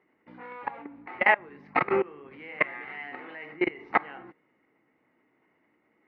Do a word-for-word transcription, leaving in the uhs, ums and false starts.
That was cool, yeah, man. Like this, you know.